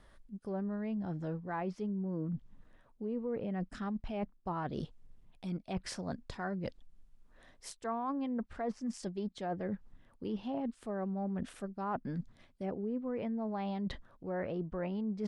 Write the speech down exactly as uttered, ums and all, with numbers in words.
glimmering of the rising moon, we were in a compact body, an excellent target. Strong in the presence of each other, we had for a moment forgotten that we were in the land where a brain